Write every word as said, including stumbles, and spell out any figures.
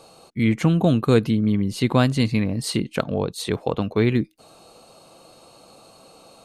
与中共各地秘密机关进行联系，掌握其活动规律。